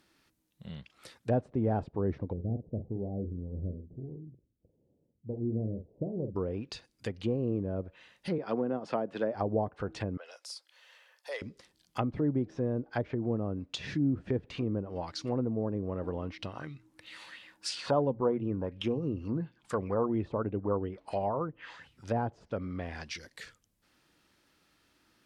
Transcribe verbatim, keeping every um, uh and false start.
Mm. That's the aspirational goal. That's the horizon we're heading towards. But we want to celebrate the gain of, hey, I went outside today. I walked for ten minutes. Hey, I'm three weeks in. I actually went on two fifteen-minute walks, one in the morning, one over lunchtime. Celebrating the gain from where we started to where we are, that's the magic.